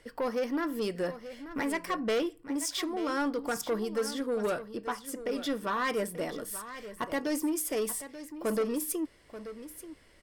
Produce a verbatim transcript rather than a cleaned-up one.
correr na vida, mas acabei me estimulando com as corridas de rua e participei de várias delas, até dois mil e seis, quando eu me senti